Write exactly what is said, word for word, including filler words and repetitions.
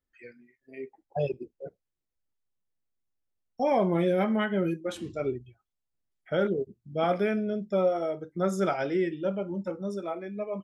يعني هيكون عادي. اه، ما هي اهم حاجه ما يبقاش متلج يعني. حلو. بعدين انت بتنزل عليه اللبن، وانت بتنزل عليه اللبن